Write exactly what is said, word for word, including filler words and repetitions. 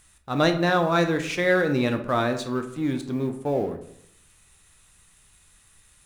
I might now either share in the enterprise or refuse to move forward.